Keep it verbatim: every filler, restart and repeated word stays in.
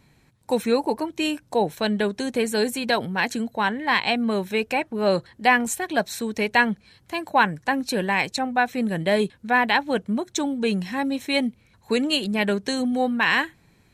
Cổ phiếu của công ty cổ phần đầu tư thế giới di động mã chứng khoán là em vê kép giê đang xác lập xu thế tăng, thanh khoản tăng trở lại trong ba phiên gần đây và đã vượt mức trung bình hai mươi phiên, khuyến nghị nhà đầu tư mua mã